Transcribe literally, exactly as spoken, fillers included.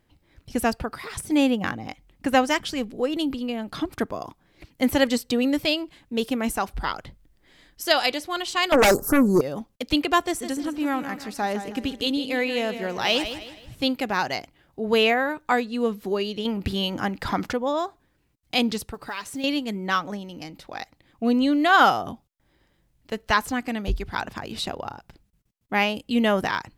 because I was procrastinating on it, because I was actually avoiding being uncomfortable instead of just doing the thing, making myself proud. So I just want to shine a light for you. Think about this. It doesn't have to be your own exercise. It could be any area of your life. Think about it. Where are you avoiding being uncomfortable and just procrastinating and not leaning into it when you know that that's not going to make you proud of how you show up, right? You know that.